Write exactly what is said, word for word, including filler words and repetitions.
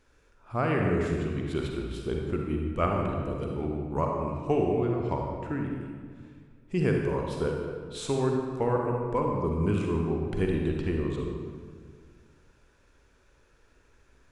Higher notions of existence than could be bounded by that old rotten hole in a hot tree. He had thoughts that soared far above the miserable petty details of